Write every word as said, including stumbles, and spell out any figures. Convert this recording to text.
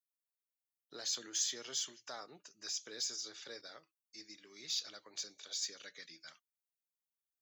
La solució resultant després es refreda i diluïx a la concentració requerida.